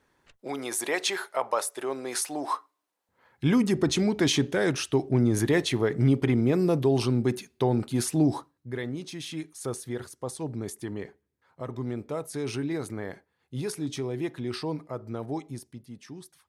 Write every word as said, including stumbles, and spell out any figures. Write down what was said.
У незрячих обостренный слух. Люди почему-то считают, что у незрячего непременно должен быть тонкий слух, граничащий со сверхспособностями. Аргументация железная. Если человек лишен одного из пяти чувств,